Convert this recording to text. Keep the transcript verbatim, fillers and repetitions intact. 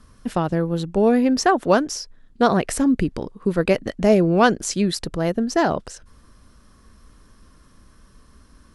My father was a boy himself once, not like some people who forget that they once used to play themselves.